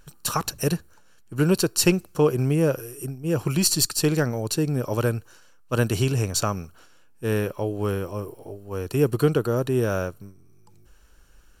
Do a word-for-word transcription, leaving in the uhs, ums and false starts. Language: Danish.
træt af det. Vi bliver nødt til at tænke på en mere, en mere holistisk tilgang over tingene, og hvordan, hvordan det hele hænger sammen. Øh, og, og, og det, jeg er begyndt at gøre, det er